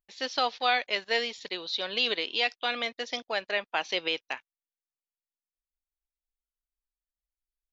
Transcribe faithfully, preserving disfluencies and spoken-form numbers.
Este software es de distribución libre y actualmente se encuentra en fase beta.